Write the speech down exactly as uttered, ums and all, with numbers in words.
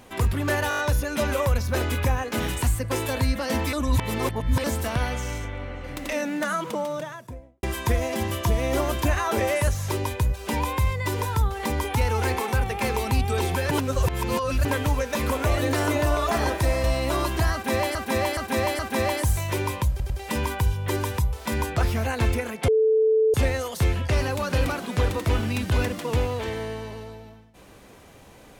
Por primera vez el dolor es vertical. Se hace cuesta arriba el tiempo, tú no estás. Enamórate, te quiero otra vez. Enamórate. Quiero recordarte qué bonito es ver una nube de colores. Enamórate otra vez, vez, vez, vez. Bajará la tierra y tus dedos, el agua del mar, tu cuerpo con mi cuerpo.